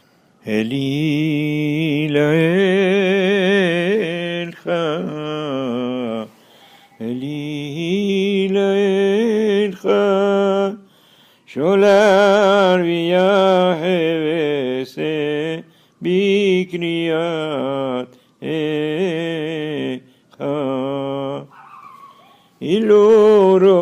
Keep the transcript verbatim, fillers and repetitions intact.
Eliyle elcha, eliyle elcha, sholar v'yah hevese bikniyat echa. Iloro